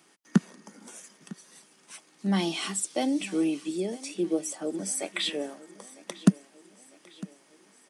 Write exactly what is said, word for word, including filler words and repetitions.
My husband revealed he was homosexual.